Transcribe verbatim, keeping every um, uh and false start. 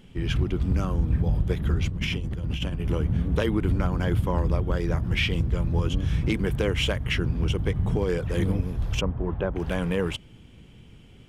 would have known what Vickers machine gun sounded like. They would have known how far that way that machine gun was. Even if their section was a bit quiet, they go, some poor devil down there is